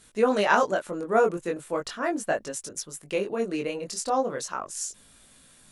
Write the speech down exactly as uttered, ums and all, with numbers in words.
The only outlet from the road within four times that distance was the gateway leading into Stolliver's house.